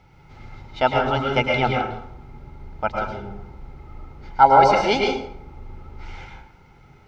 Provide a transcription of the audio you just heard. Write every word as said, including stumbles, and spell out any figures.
Сейчас буду звонить агенту. Алло, Сергей?